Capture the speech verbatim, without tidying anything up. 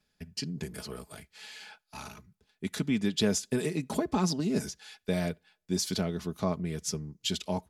I didn't think that's what it looked like. Um, it could be that just, and it, it quite possibly is, that this photographer caught me at some just all,